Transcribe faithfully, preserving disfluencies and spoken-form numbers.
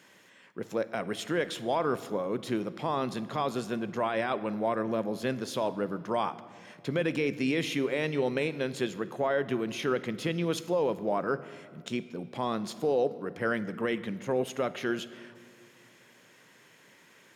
reflect, uh, restricts water flow to the ponds and causes them to dry out when water levels in the Salt River drop. To mitigate the issue, annual maintenance is required to ensure a continuous flow of water and keep the ponds full, repairing the grade control structures,